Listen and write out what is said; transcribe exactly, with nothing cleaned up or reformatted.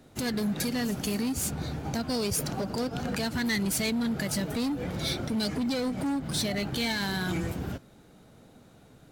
Domtila Lukeris kutoka West Pokot, gavana ni Simon Kachapin. Tumekuja huku kusherehekea